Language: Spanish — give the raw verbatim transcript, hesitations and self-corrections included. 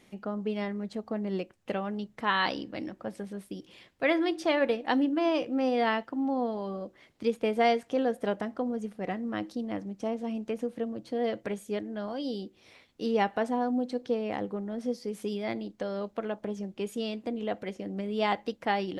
combinar mucho con electrónica y bueno, cosas así. Pero es muy chévere. A mí me, me da como tristeza es que los tratan como si fueran máquinas. Mucha de esa gente sufre mucho de depresión, ¿no? Y, y ha pasado mucho que algunos se suicidan y todo por la presión que sienten y la presión mediática y